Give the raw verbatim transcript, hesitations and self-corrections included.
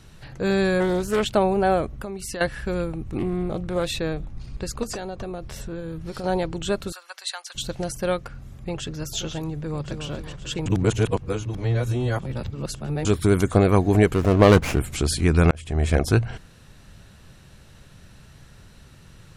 Zresztą na komisjach odbyła się dyskusja na temat wykonania budżetu za dwa tysiące czternasty rok. Większych zastrzeżeń nie było, także przyjmujemy. Budżet, który wykonywał głównie prezydent Malepszy przez jedenaście miesięcy.